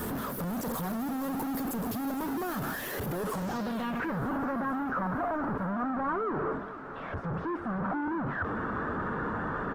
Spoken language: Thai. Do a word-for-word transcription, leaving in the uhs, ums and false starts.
วันนี้จะขอยืมเงินคุณขจิตทีละมากๆโดยขอเอาบรรดาเครื่องพุทธประดับของพระองค์จำนำไว้สุพี่สาวคุณ